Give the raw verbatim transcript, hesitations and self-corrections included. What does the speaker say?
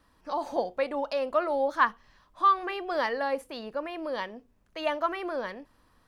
โอ้โหไปดูเองก็รู้ค่ะห้องไม่เหมือนเลยสีก็ไม่เหมือนเตียงก็ไม่เหมือน